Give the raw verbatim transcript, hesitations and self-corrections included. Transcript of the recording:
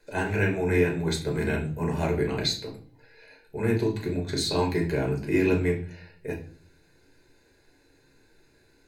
N R E M-unien muistaminen on harvinaista. Unitutkimuksissa onkin käynyt ilmi, että